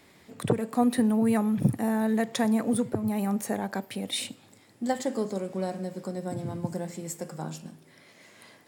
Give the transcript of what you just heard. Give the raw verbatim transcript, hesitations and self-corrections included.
które kontynuują leczenie uzupełniające raka piersi. Dlaczego to regularne wykonywanie mammografii jest tak ważne?